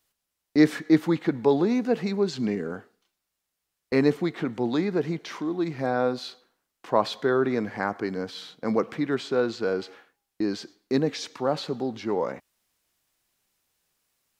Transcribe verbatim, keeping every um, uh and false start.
If, if we could believe that he was near, and if we could believe that he truly has prosperity and happiness, and what Peter says as is inexpressible joy,